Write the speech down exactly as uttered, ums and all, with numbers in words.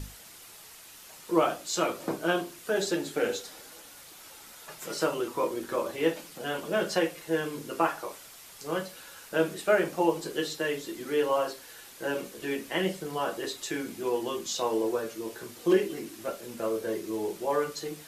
Right, so um, first things first, let's have a look what we've got here. Um, I'm going to take um, the back off, right? Um, it's very important at this stage that you realise um, doing anything like this to your lunch sole or wedge will completely invalidate your warranty